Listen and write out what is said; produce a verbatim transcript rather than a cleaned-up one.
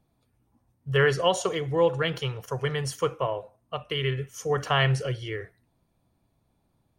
There is also a world ranking for women's football, updated four times a year.